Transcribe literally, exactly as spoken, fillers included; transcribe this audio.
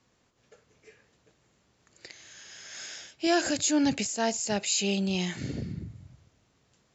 я хочу написать сообщение